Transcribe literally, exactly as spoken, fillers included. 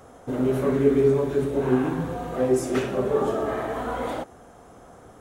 Na minha família mesmo não teve como ir a esse tratamento.